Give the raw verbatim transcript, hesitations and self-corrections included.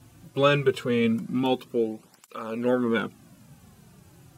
blend between multiple uh, Norma map